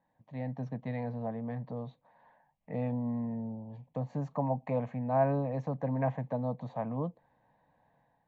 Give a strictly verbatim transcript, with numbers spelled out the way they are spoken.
nutrientes que tienen esos alimentos. Em, entonces, como que al final eso termina afectando a tu salud.